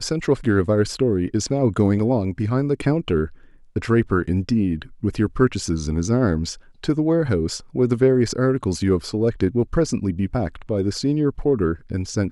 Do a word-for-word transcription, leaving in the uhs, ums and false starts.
The central figure of our story is now going along behind the counter, a draper indeed, with your purchases in his arms, to the warehouse, where the various articles you have selected will presently be packed by the senior porter and sent